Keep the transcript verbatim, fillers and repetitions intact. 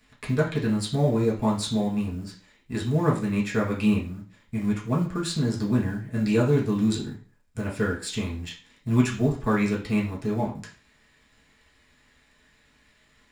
conducted in a small way upon small means, is more of the nature of a game, in which one person is the winner and the other the loser, than a fair exchange, in which both parties obtain what they want.